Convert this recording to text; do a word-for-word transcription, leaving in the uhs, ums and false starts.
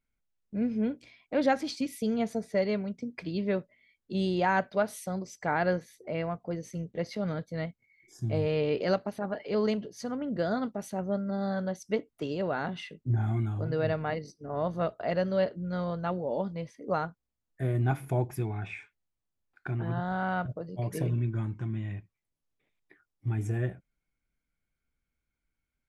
Uhum. Eu já assisti, sim, essa série é muito incrível. E a atuação dos caras é uma coisa assim impressionante, né? Sim. É, ela passava, eu lembro, se eu não me engano, passava na, no S B T, eu acho, Não, quando eu não. era mais nova, era no, no- na Warner, sei lá. É na Fox, eu acho. Canal da Ah, pode Fox, se eu não crer. me engano, também é. Mas é.